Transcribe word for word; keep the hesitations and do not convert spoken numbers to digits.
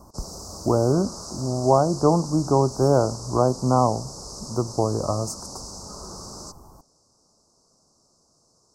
"Well, why don't we go there right now?" the boy asked.